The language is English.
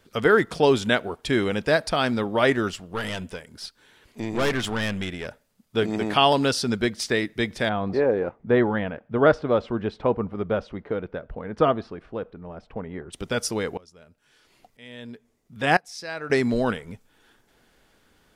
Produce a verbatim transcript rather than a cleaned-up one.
a very closed network too. And at that time, the writers ran things. Mm-hmm. Writers ran media. The mm-hmm. the columnists in the big state, big towns, yeah, yeah. they ran it. The rest of us were just hoping for the best we could at that point. It's obviously flipped in the last twenty years, but that's the way it was then. And that Saturday morning,